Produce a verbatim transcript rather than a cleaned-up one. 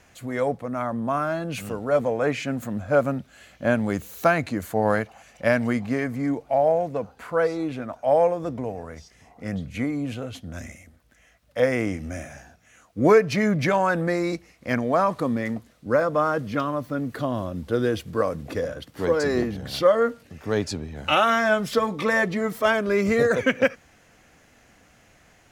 We open our minds for revelation from heaven, and we thank you for it, and we give you all the praise and all of the glory in Jesus' name. Amen. Would you join me in welcoming Rabbi Jonathan Cahn to this broadcast? Great Praise, to be here. Sir. Great to be here. I am so glad you're finally here.